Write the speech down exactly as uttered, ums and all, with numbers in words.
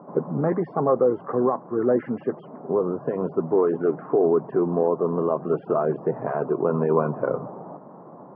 But maybe some of those corrupt relationships were the things the boys looked forward to more than the loveless lives they had when they went home.